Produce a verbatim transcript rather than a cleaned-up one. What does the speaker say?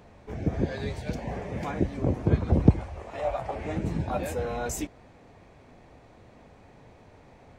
How are you doing, sir? Fine, you? Very good, thank you. I have an appointment at uh, six.